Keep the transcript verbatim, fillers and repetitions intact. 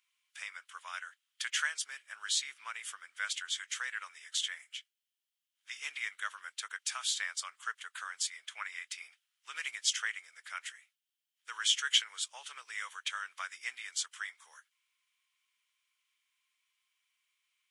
payment provider, to transmit and receive money from investors who traded on the exchange. The Indian government took a tough stance on cryptocurrency in twenty eighteen, limiting its trading in the country. The restriction was ultimately overturned by the Indian Supreme Court.